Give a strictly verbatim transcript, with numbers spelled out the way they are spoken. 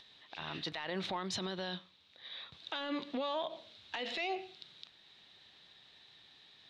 Um, did that inform some of the? Um, well, I think